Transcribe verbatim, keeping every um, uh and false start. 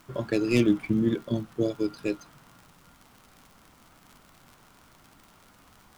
encadrer le cumul emploi-retraite.